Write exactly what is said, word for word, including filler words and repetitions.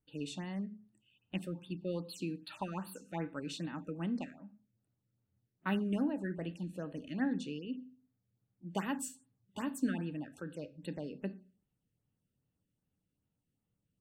and for people to toss vibration out the window. I know everybody can feel the energy. That's that's not even up for de- debate. But